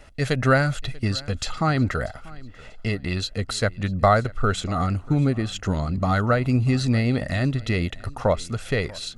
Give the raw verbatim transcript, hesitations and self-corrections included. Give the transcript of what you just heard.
If a draft is a time draft, it is accepted by the person on whom it is drawn by writing his name and date across the face.